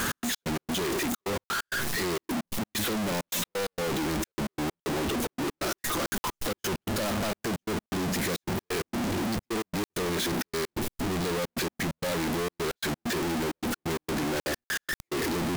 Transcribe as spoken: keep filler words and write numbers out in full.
energetico e visto il nostro diventa molto problematico. Faccio tutta la parte geopolitica, dietro che siete mille volte più bravi voi, la sentite mille volte meno di me, e lo